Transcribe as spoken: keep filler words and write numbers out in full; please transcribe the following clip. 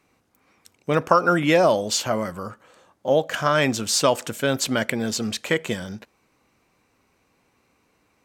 When a partner yells, however, all kinds of self-defense mechanisms kick in,